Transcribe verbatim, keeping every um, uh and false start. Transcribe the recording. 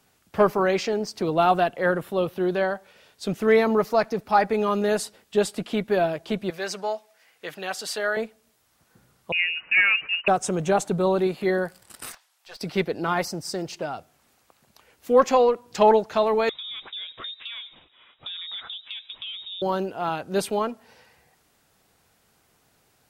perforations to allow that air to flow through there. Some three M reflective piping on this just to keep, uh, keep you visible if necessary. Got some adjustability here just to keep it nice and cinched up. Four total, total colorways. One, uh, this one.